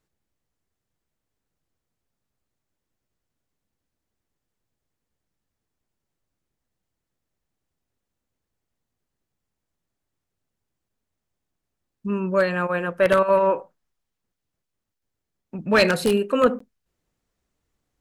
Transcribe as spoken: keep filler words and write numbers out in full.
Mm, Bueno, bueno, pero bueno, sí, como